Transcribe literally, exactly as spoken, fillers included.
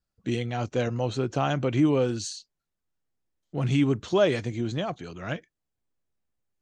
being out there most of the time, but he was, when he would play, I think he was in the outfield, right?